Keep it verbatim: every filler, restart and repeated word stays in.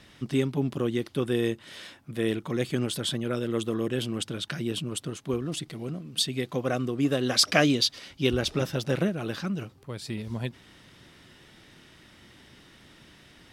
Un tiempo, un proyecto de del Colegio Nuestra Señora de los Dolores, Nuestras Calles, Nuestros Pueblos, y que, bueno, sigue cobrando vida en las calles y en las plazas de Herrera, Alejandro. Pues sí, hemos hecho...